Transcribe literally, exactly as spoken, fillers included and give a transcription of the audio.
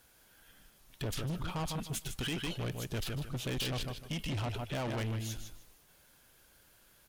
Der Flughafen ist Drehkreuz der Fluggesellschaft Etihad Airways.